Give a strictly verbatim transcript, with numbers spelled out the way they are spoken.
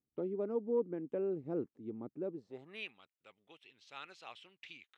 تۄہہِ وَنو بہٕ مینٹل ہیلتھ یہِ مطلب ذہنی مطلب گوٚژھ اِنسانَس آسُن ٹھیٖک